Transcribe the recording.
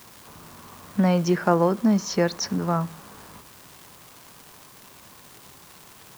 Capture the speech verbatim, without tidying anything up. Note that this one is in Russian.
найди холодное сердце два